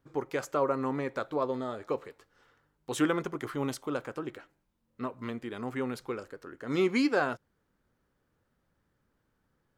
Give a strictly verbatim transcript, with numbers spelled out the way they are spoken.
por qué hasta ahora no me he tatuado nada de Cuphead. Posiblemente porque fui a una escuela católica. No, mentira, no fui a una escuela católica. Mi vida